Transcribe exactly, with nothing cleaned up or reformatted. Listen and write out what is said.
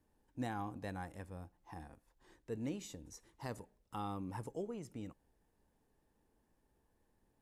now than I ever have. The nations have, um, have always been